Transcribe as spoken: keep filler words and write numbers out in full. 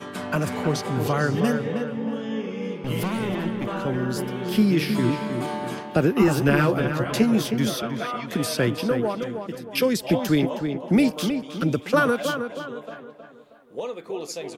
And of course, environment, environment becomes the key issue that it is now and continues to do so. You can say, do you know what? It's a choice between meat and the planet. One of the coolest things